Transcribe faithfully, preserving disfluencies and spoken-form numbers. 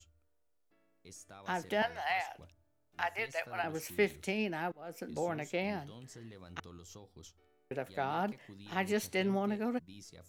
I've done that. I did that when I was fifteen. I wasn't born again. Of God, I just didn't want to go to